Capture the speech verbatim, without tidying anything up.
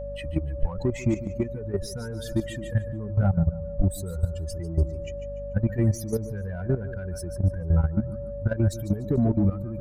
și poate și eticheta de science fiction techno-drama pusă acestei muzici, adică instrumente reale la care se cântă live, dar instrumente modulate